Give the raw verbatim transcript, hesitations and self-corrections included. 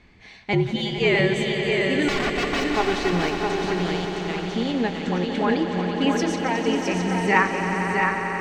And he is, even though he's published in like twenty nineteen, twenty twenty, he's described these exact, exact